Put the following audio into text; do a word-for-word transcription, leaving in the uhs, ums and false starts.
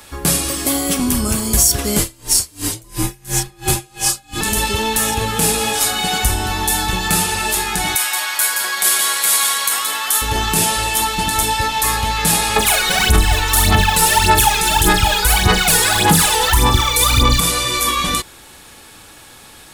É uma espécie